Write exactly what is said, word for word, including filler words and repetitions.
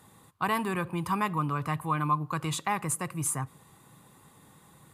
A rendőrök mintha meggondolták volna magukat, és elkezdtek vissza.